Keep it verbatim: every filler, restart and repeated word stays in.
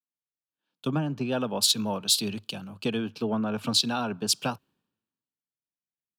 De är en del av oss i Marestyrkan och är utlånade från sina arbetsplatser.